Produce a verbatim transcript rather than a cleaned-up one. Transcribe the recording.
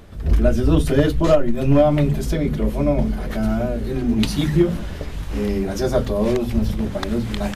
Gracias a ustedes por abrirnos nuevamente este micrófono acá en el municipio. Eh, gracias a todos nuestros compañeros.